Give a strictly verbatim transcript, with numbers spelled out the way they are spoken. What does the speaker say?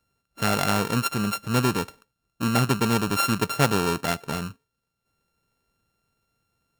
Had our instruments permitted it, we might have been able to see the trouble way back then.